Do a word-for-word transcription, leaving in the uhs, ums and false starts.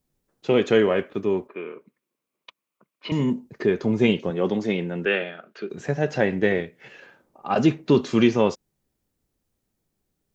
저희 저희 와이프도 그 친 그 동생이 있거든요. 여동생이 있는데 두 세 살 차이인데 아직도 둘 이서